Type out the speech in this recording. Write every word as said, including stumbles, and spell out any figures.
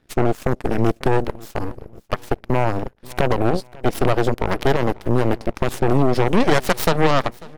sur le fond que la méthode sont parfaitement scandaleuses, et c'est la raison pour laquelle on a tenu à mettre les points sur les i aujourd'hui et à faire savoir